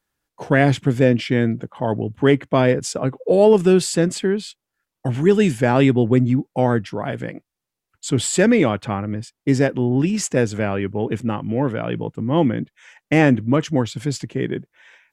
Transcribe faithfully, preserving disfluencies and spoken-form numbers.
crash prevention, the car will brake by itself. Like all of those sensors are really valuable when you are driving. So semi-autonomous is at least as valuable, if not more valuable at the moment, and much more sophisticated.